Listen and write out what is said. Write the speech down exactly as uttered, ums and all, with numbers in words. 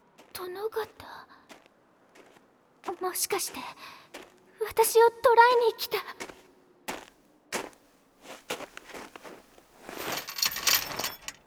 殿方、もしかして私を捕らえに来た。